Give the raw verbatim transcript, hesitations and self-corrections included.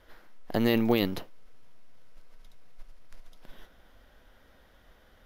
and then wind.